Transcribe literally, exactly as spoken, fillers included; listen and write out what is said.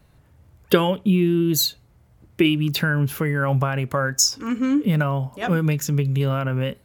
don't use baby terms for your own body parts. Mm-hmm. You know, yep. It makes a big deal out of it.